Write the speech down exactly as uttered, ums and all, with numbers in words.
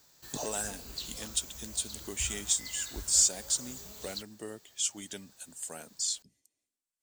plan, he entered into negotiations with Saxony, Brandenburg, Sweden and France.